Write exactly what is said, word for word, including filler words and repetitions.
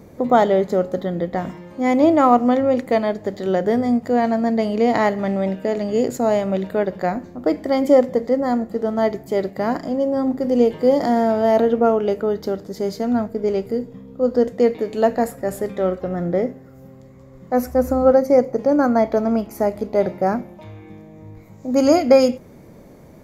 ഇപ്പോൾ പാലൊഴിച്ച് കൊടുത്തിട്ടുണ്ട് കേട്ടോ. ഞാൻ നോർമൽ മിൽക്കാണ് എടുത്തിട്ടുള്ളത്. നിങ്ങൾക്ക് വേണമെന്നുണ്ടെങ്കിൽ ആൽമണ്ട് മിൽക്ക് അല്ലെങ്കിൽ സോയ മിൽക്കും എടുക്കാം. അപ്പോൾ ഇത്രയും ചേർത്തിട്ട് നമുക്കിതൊന്ന് അടിച്ചെടുക്കാം. ഇനി നമുക്കിതിലേക്ക് വേറൊരു ബൗളിലേക്ക് ഒഴിച്ചു കൊടുത്ത ശേഷം നമുക്കിതിലേക്ക് കുതിർത്തി എടുത്തിട്ടുള്ള കസ്കസ് ഇട്ട് കൊടുക്കുന്നുണ്ട്. കസ്കസും കൂടെ ചേർത്തിട്ട് നന്നായിട്ടൊന്ന് മിക്സ് ആക്കിയിട്ടെടുക്കാം. ഇതിൽ ഡേറ്റ്